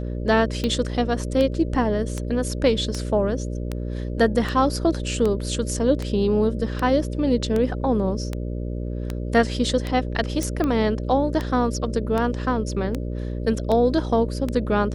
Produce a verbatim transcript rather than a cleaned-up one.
that he should have a stately palace and a spacious forest, that the household troops should salute him with the highest military honors, that he should have at his command all the hounds of the grand huntsman and all the hawks of the grand